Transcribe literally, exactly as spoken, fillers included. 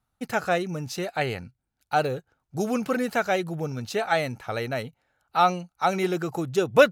थाखाय मोनसे आयेन आरो गुबुनफोरनि थाखाय गुबुन मोनसे आयेन थालायनाय, आं आंनि लोगोखौ जोबोद